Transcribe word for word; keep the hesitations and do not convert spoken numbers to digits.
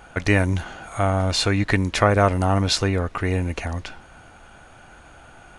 logged in, uh, so you can try it out anonymously or create an account.